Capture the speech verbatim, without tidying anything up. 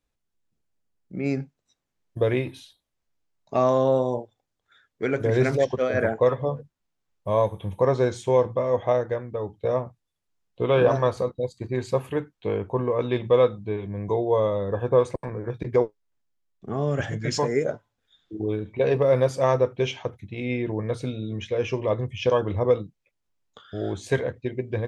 مين؟ باريس. اه. بيقول لك باريس الفيران في ده كنت الشوارع. مفكرها، اه كنت مفكرها زي الصور بقى وحاجة جامدة وبتاع. طلع يا عم، لا. أنا سألت ناس كتير سافرت، آه، كله قال لي البلد من جوه ريحتها أصلا، ريحة الجو اه، مش ريحتها نظيفة. سيئة. وتلاقي بقى ناس قاعدة بتشحت كتير، والناس اللي مش لاقي شغل قاعدين في الشارع بالهبل، والسرقة كتير جدا